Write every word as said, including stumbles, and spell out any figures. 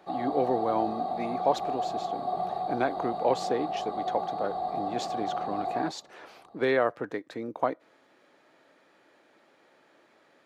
You overwhelm the hospital system. And that group, Aussage, that we talked about in yesterday's Coronacast, they are predicting quite